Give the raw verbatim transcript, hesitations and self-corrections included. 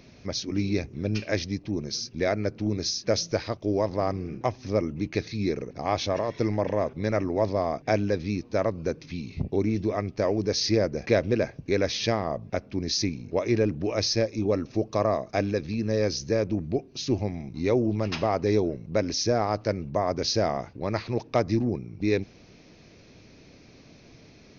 مسؤولية من أجل تونس، لأن تونس تستحق وضعا أفضل بكثير عشرات المرات من الوضع الذي تردد فيه. أريد أن تعود السيادة كاملة إلى الشعب التونسي وإلى البؤساء والفقراء الذين يزداد بؤسهم يوما بعد يوم، بل ساعة بعد ساعة، ونحن قادرون